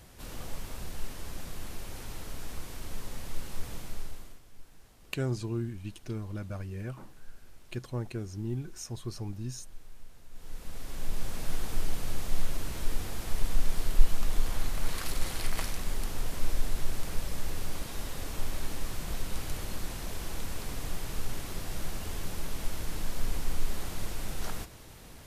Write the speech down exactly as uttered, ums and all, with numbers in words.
quinze rue Victor Labarrière, quatre-vingt-quinze mille cent soixante-dix